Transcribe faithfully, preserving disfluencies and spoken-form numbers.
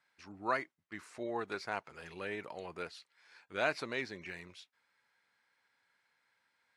right before this happened. They laid all of this. That's amazing, James.